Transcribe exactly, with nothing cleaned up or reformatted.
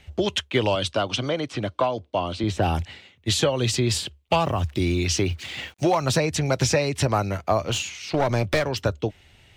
putkiloista, ja kun sä menit sinne kauppaan sisään, niin se oli siis paratiisi. Vuonna seitsemänkymmentäseitsemän äh, Suomeen perustettu